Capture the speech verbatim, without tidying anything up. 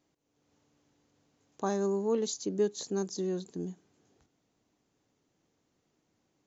павел воля стебется над звездами